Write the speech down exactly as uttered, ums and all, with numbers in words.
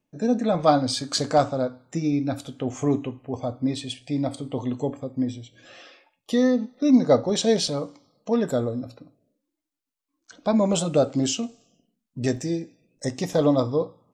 δεν αντιλαμβάνεσαι ξεκάθαρα τι είναι αυτό το φρούτο που θα τμήσεις, τι είναι αυτό το γλυκό που θα τμήσεις. Και δεν είναι κακό, ίσα ίσα πολύ καλό είναι αυτό. Πάμε όμως να το ατμίσω, γιατί εκεί θέλω να δω